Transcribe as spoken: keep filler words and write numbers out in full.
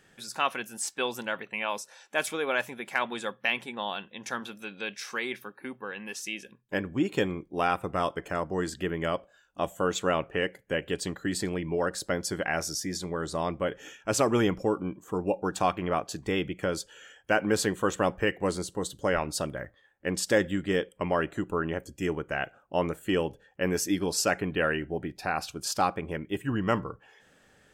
his confidence and spills into everything else. That's really what I think the Cowboys are banking on in terms of the, the trade for Cooper in this season. And we can laugh about the Cowboys giving up a first round pick that gets increasingly more expensive as the season wears on, but that's not really important for what we're talking about today, because that missing first round pick wasn't supposed to play on Sunday. Instead, you get Amari Cooper, and you have to deal with that on the field, and this Eagles secondary will be tasked with stopping him. If you remember,